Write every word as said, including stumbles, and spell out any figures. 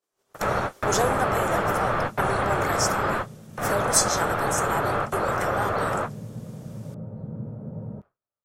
Poseu una paella al foc amb un bon raig d'oli. Feu rossejar la cansalada i guardeu-la a part.